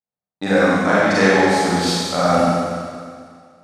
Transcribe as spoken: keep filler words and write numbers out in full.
you know, I P tables, there's um,